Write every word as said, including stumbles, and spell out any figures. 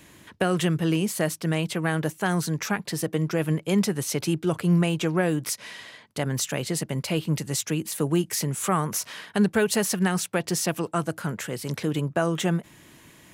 Belgian police estimate around a thousand tractors have been driven into the city, blocking major roads. Demonstrators have been taking to the streets for weeks in France, and the protests have now spread to several other countries, including Belgium.